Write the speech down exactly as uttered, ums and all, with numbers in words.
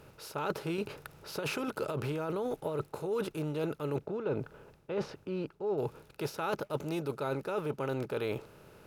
साथ ही सशुल्क अभियानों और खोज इंजन अनुकूलन एस ई ओ के साथ अपनी दुकान का विपणन करें।